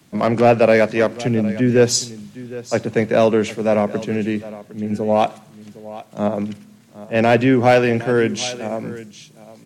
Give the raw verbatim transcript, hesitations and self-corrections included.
I'm glad that I got the opportunity to do this. I'd like to thank the elders for that opportunity. It means a lot. Um, and I do highly encourage um,